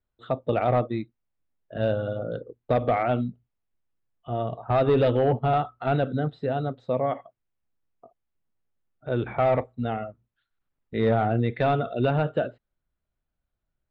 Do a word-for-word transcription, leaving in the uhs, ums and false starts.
الخط العربي آه طبعا آه هذه لغوها. أنا بنفسي أنا بصراحة الحرف نعم، يعني كان لها تأثير